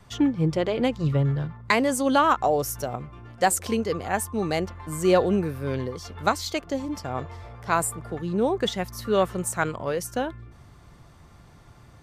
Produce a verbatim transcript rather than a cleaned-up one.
hinter der Energiewende. Eine Solarauster. Das klingt im ersten Moment sehr ungewöhnlich. Was steckt dahinter? Carsten Corino, Geschäftsführer von Sun Oyster,